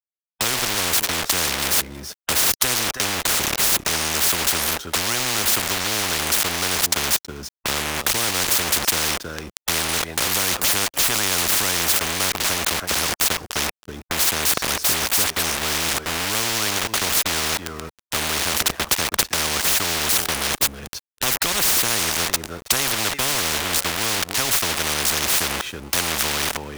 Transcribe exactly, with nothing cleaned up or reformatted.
Over the last couple of days, a steady increase in the sort of, sort of grimness of the warnings from ministers, um, climaxing today in, in a very Chilean phrase from Madeleine Selfie, who says it's the second wave rolling across Europe, and we have kept our shores free from it. I've got to say that, that David Nabarro, who's the World Health Organization envoy,